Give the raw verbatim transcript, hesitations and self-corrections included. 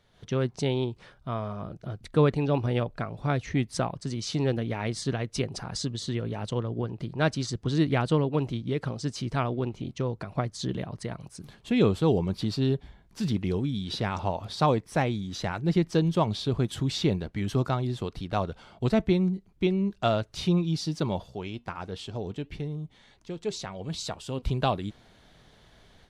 就会建议呃呃各位听众朋友赶快去找自己信任的牙医师来检查是不是有牙周的问题。那即使不是牙周的问题，也可能是其他的问题，就赶快治疗这样子。所以有时候我们其实自己留意一下齁，稍微在意一下那些症状是会出现的。比如说刚刚医师所提到的，我在边边呃听医师这么回答的时候，我就偏就就想我们小时候听到的一